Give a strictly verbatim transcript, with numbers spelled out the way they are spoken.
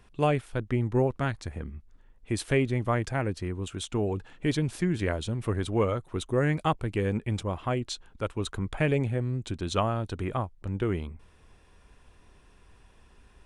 Life had been brought back to him. His fading vitality was restored. His enthusiasm for his work was growing up again into a height that was compelling him to desire to be up and doing.